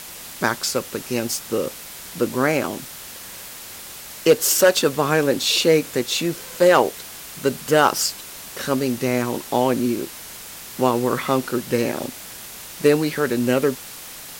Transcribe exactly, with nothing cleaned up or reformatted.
backs up against the, the ground. It's such a violent shake that you felt the dust coming down on you while we're hunkered down. Then we heard another